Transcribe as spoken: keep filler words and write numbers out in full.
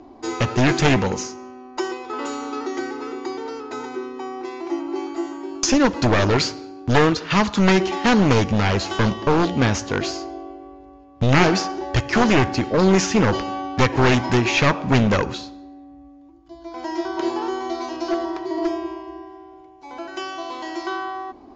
at their tables. Sinop dwellers learned how to make handmade knives from old masters. Knives peculiar to only Sinop decorate the shop windows.